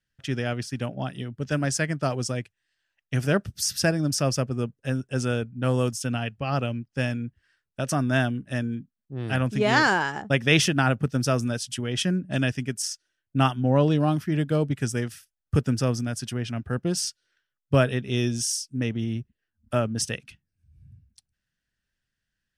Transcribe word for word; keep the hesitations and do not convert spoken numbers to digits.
you, they obviously don't want you. But then my second thought was like, if they're setting themselves up as a, as a no loads denied bottom, then that's on them. And mm. I don't think yeah. like they should not have put themselves in that situation. And I think it's not morally wrong for you to go because they've put themselves in that situation on purpose, but it is maybe a mistake.